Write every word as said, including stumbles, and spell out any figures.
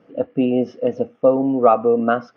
It appears as a foam rubber mascot.